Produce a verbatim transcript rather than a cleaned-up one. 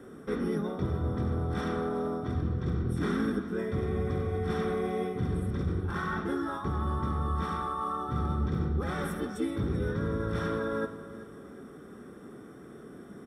Take me home to the place I belong, West Virginia.